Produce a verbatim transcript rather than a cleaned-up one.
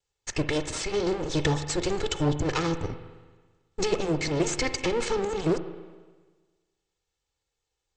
Gebet zählen jedoch zu den bedrohten Arten. Die Enlisted Infantry